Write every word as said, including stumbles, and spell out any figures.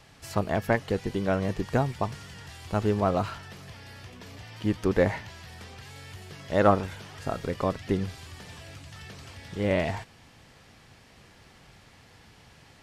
sound effect, jadi tinggal ngedit gampang. Tapi malah gitu deh, error saat recording. Yeah.